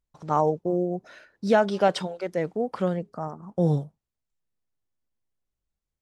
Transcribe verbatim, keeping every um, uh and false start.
나오고 이야기가 전개되고 그러니까 어.